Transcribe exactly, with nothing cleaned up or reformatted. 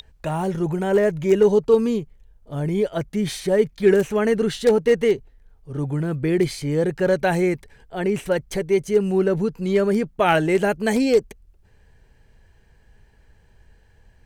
काल रुग्णालयात गेलो होतो मी आणि अतिशय किळसवाणे दृश्य होते ते. रुग्ण बेड शेअर करत आहेत आणि स्वच्छतेचे मूलभूत नियमही पाळले जात नाहीयेत.